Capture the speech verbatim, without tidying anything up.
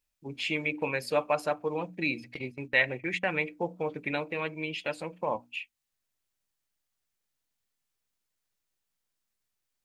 O time começou a passar por uma crise, crise interna, justamente por conta que não tem uma administração forte.